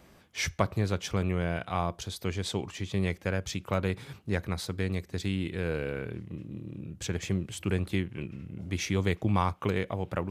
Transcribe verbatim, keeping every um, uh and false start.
špatně začleňuje a přestože jsou určitě některé příklady, jak na sobě někteří eh, především studenti vyššího věku mákli a opravdu